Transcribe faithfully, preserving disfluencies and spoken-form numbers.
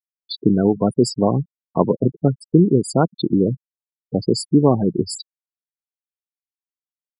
nicht genau, was es war, aber etwas in ihr sagte ihr, dass es die Wahrheit ist.